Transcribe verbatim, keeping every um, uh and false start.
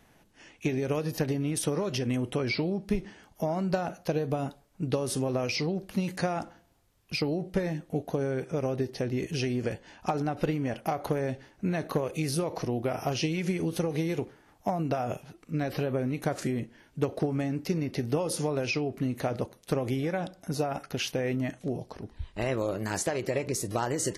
ili roditelji nisu rođeni u toj župi, onda treba dozvola župnika župe u kojoj roditelji žive. Ali, na primjer, ako je neko iz okruga, a živi u Trogiru, onda ne trebaju nikakvi dokumenti niti dozvole župnika do Trogira za krštenje u okrugu. Evo, nastavite, rekli ste dvadeset